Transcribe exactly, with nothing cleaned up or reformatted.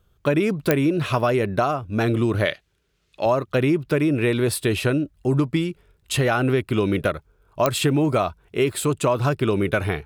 قریب ترین ہوائی اڈہ منگلور ہے اور قریب ترین ریلوے اسٹیشن اڈوپی چھیانوے کلومیٹر اور شیموگہ ایک سو چودہ کلومیٹر ہیں۔